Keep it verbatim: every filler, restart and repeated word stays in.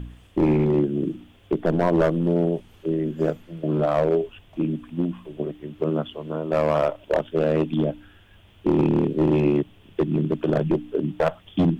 Eh, estamos hablando eh, de acumulados que incluso, por ejemplo, en la zona de la base aérea eh, de Teniente Pelayo Tapquín,